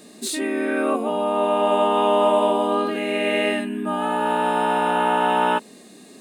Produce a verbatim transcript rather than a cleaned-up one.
to hold in mind.